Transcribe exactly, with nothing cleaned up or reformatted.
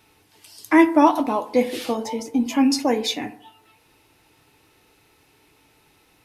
I brought about difficulties in translation.